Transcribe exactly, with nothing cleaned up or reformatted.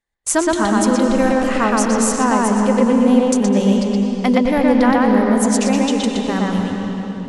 Sometimes he would appear at the house in disguise and give a new name to the maid, and appear in the dining room as a stranger to the family.